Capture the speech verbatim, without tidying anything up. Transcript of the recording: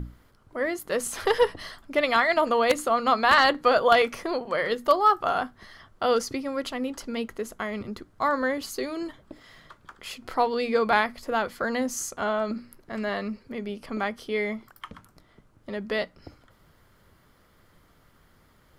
Where is this? I'm getting iron on the way, so I'm not mad, but like, where is the lava? Oh, speaking of which, I need to make this iron into armor soon. Should probably go back to that furnace, um, and then maybe come back here in a bit.